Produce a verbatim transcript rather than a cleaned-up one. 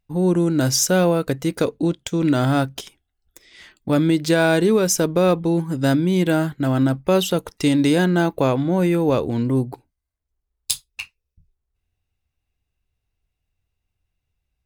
huru na sawa katika utu na haki. Wamejaliwa sababu dhamira na wanapaswa kutendeana kwa moyo wa undugu.